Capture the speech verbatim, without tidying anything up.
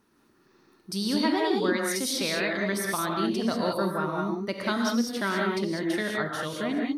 Do you have any words to share in responding to the overwhelm that comes with trying to nurture our children?